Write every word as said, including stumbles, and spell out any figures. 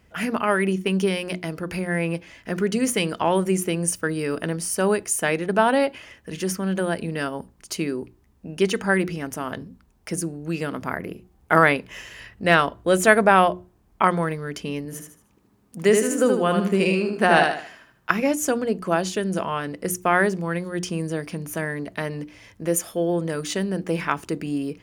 I am already thinking and preparing and producing all of these things for you. And I'm so excited about it that I just wanted to let you know to get your party pants on because we gonna party. All right. Now let's talk about our morning routines. This, this is the one thing that I got so many questions on as far as morning routines are concerned, and this whole notion that they have to be